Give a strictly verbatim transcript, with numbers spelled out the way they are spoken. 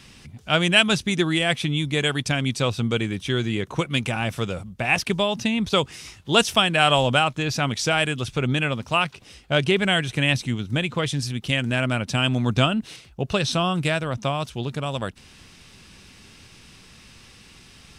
I mean, that must be the reaction you get every time you tell somebody that you're the equipment guy for the basketball team. So let's find out all about this. I'm excited. Let's put a minute on the clock. Uh, Gabe and I are just going to ask you as many questions as we can in that amount of time. When we're done, we'll play a song, gather our thoughts. We'll look at all of our